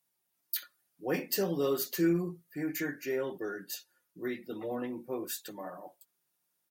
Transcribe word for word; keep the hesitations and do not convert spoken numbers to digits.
Wait till those two future jailbirds read the Morning Post tomorrow.